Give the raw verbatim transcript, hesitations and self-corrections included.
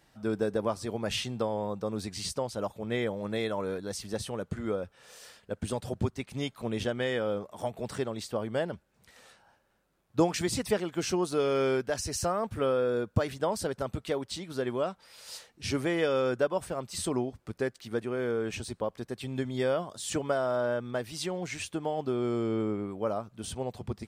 de, de, d'avoir zéro machine dans, dans nos existences, alors qu'on est, on est dans le, la civilisation la plus, euh, la plus anthropotechnique qu'on ait jamais euh, rencontrée dans l'histoire humaine. Donc je vais essayer de faire quelque chose euh, d'assez simple, euh, pas évident, ça va être un peu chaotique, vous allez voir. Je vais euh, d'abord faire un petit solo, peut-être qui va durer, euh, je sais pas, peut-être une demi-heure, sur ma, ma vision justement de, voilà, de ce monde anthropotechnique.